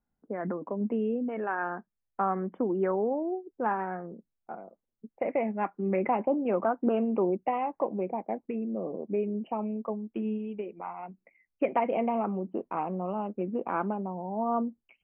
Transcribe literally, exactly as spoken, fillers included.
thì là đổi công ty ấy, nên là um, chủ yếu là ờ, sẽ phải gặp với cả rất nhiều các bên đối tác cộng với cả các team ở bên trong công ty để mà hiện tại thì em đang làm một dự án, nó là cái dự án mà nó